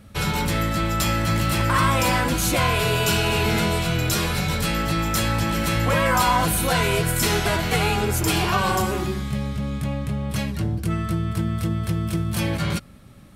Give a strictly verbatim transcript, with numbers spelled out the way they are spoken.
I am chained. We're all slaves to the things we own.